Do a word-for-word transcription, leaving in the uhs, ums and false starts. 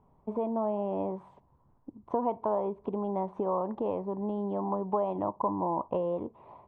Ese no es sujeto de discriminación, que es un niño muy bueno como él,